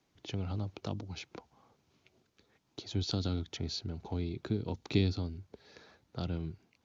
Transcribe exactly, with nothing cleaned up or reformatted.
자격증을 하나 따보고 싶어. 기술사 자격증 있으면 거의 그 업계에선 나름